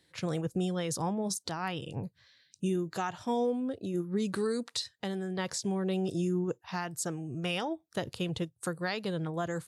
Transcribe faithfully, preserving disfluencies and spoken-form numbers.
Unfortunately, with Miles almost dying, you got home, you regrouped, and in the next morning you had some mail that came to for Greg and a letter